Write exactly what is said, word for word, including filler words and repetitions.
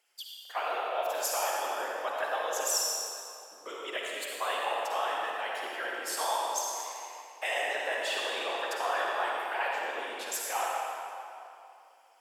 kind of off to the side wondering, what the hell is this movie that keeps playing all the time, and I keep hearing these songs. And eventually, over time, I gradually just got